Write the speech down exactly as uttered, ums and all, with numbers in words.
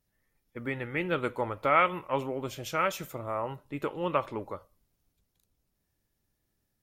It binne minder de kommentaren as wol de sensaasjeferhalen dy't de oandacht lûke.